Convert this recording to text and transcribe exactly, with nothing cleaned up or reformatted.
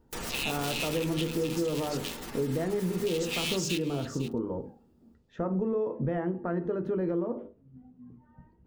তাদের মধ্যে কেউ কেউ আবার ওই ব্যাঙের দিকে পাথর ছুঁড়ে মারা শুরু করলো। সবগুলো ব্যাঙ পানির তলে চলে গেল।